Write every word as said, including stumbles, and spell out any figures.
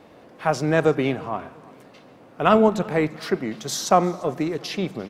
has never been higher. And I want to pay tribute to some of the achievements